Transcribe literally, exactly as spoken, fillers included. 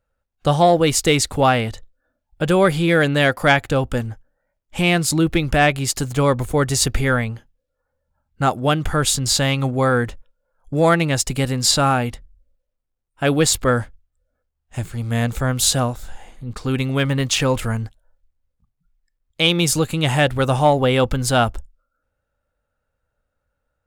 The hallway stays quiet. A door here and there cracked open, hands looping baggies to the door before disappearing. Not one person saying a word, warning us to get inside. I whisper, "Every man for himself, including women and children." Amy's looking ahead where the hallway opens up.